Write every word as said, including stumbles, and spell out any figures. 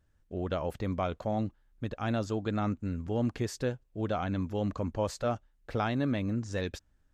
Oder auf dem Balkon mit einer sogenannten Wurmkiste oder einem Wurmkomposter kleine Mengen selbst